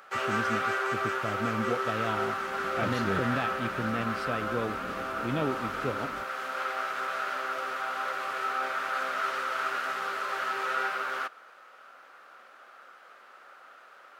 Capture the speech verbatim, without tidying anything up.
isn't it, the big five, knowing what they are, and Absolutely. Then from that you can then say, well, we know what we've got.